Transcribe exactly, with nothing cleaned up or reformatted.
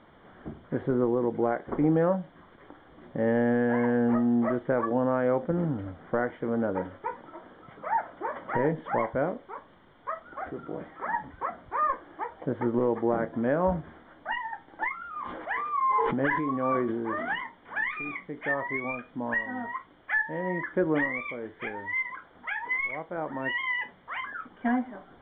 This is a little black female, and just have one eye open, a fraction of another. Okay, swap out. Good boy. This is a little black male, making noises. He's ticked off, he wants mom. And he's fiddling on the place here. Swap out, Mike. Can I help?